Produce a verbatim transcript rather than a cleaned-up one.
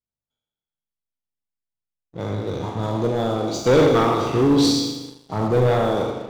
يعني احنا عندنا الاستاد، معانا فلوس، عندنا